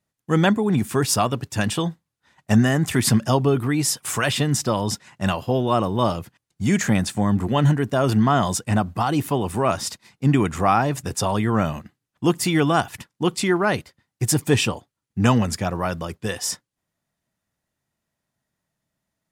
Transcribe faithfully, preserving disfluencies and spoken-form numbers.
Remember when you first saw the potential? And then through some elbow grease, fresh installs, and a whole lot of love, you transformed one hundred thousand miles and a body full of rust into a drive that's all your own. Look to your left. Look to your right. It's official. No one's got a ride like this.